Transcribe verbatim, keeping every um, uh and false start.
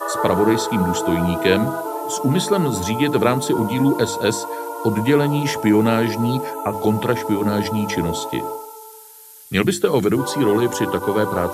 zpravodajským důstojníkem s úmyslem zřídit v rámci oddílu S S oddělení špionážní a kontrašpionážní činnosti. Měl byste o vedoucí roli při takové práci